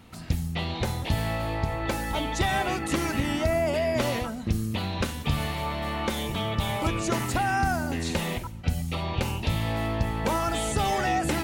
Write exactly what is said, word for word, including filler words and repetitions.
I'm gentle to the end, but your touch